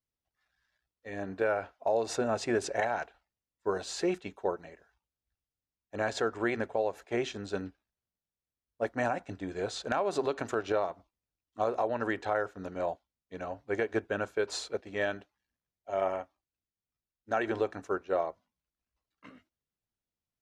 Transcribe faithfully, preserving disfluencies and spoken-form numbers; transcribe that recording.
And uh, all of a sudden I see this ad for a safety coordinator. And I started reading the qualifications and like, man, I can do this. And I wasn't looking for a job. I, I want to retire from the mill. You know, they got good benefits at the end. Uh, not even looking for a job.